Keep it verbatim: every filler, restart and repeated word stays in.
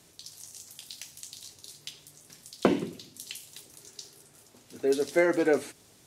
There's a fair bit of